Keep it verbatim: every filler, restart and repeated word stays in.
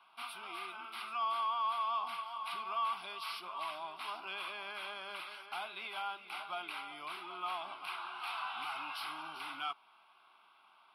تو این راه تو راه شماره علی ولی الله من جونم